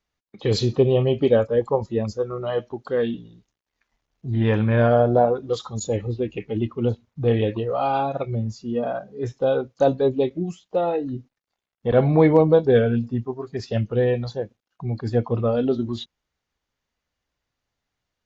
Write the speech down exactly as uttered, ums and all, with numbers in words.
Yo sí tenía mi pirata de confianza en una época y, y él me daba la- los consejos de qué películas debía llevar, me decía, esta tal vez le gusta y era muy buen vendedor el tipo porque siempre, no sé, como que se acordaba de los gustos.